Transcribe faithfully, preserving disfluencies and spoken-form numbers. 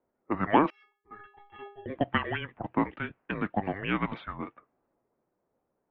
Además, la agricultura juega un papel muy importante en la economía de la ciudad.